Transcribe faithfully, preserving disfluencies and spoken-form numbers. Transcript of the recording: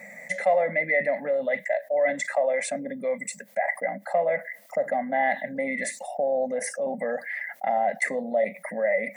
color, maybe I don't really like that orange color, so I'm going to go over to the background color, click on that, and maybe just pull this over uh, to a light gray.